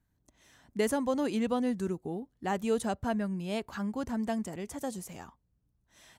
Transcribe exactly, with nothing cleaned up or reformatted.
내선번호 일 번을 누르고 라디오 좌파 명리의 광고 담당자를 찾아주세요.